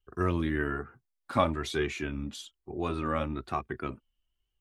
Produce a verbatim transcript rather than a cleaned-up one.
earlier conversations was around the topic of